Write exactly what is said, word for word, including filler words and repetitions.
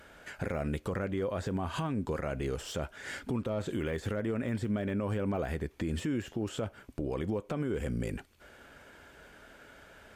rannikkoradioasema Hanko-radiossa, kun taas Yleisradion ensimmäinen ohjelma lähetettiin syyskuussa puoli vuotta myöhemmin.